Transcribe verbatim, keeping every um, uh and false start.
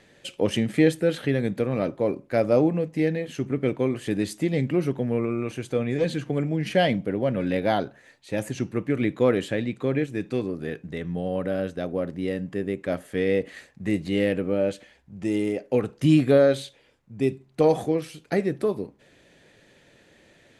o sin fiestas giran en torno al alcohol. Cada uno tiene su propio alcohol. Se destila incluso como los estadounidenses con el moonshine, pero bueno, legal. Se hace sus propios licores. Hay licores de todo, de, de moras, de aguardiente, de café, de hierbas, de ortigas, de tojos. Hay de todo.